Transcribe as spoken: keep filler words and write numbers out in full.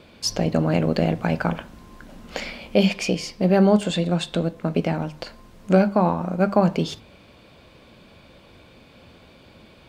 aastaid oma eluteel paigal. Ehk siis me peame otsuseid vastu võtma pidevalt. Väga, väga tihti.